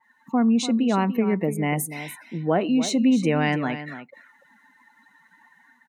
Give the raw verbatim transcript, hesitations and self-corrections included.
you should be on for your business, what you should be doing, like